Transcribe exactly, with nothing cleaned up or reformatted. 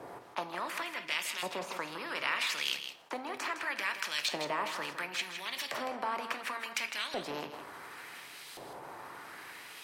And you'll find the best mattress for you at Ashley. The new Tempur-Adapt collection at Ashley brings you one-of-a-kind body-conforming technology.